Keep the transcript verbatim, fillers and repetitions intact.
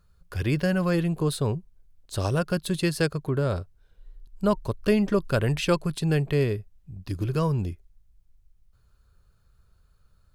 ఖరీదైన వైరింగ్ కోసం చాలా ఖర్చు చేసాక కూడా నా కొత్త ఇంట్లో కరెంటు షాక్ వచ్చిందంటే దిగులుగా ఉంది.